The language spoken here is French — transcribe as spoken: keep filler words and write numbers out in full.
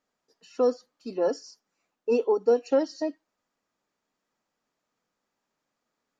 Schloss Pilos et au Deutsches